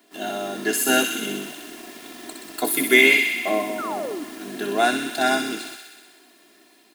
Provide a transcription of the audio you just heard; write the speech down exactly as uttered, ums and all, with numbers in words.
uh, the serve in coffee break or the run time is